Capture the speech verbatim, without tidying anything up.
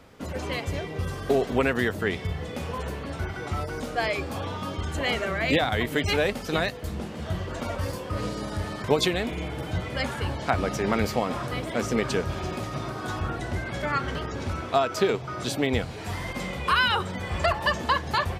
For today too? Well, whenever you're free. Like, today though, right? Yeah, are you free today, tonight? What's your name? Lexi. Hi, Lexi. My name's Juan. Nice, nice to meet you. For how many? Uh, two. Just me and you. Oh!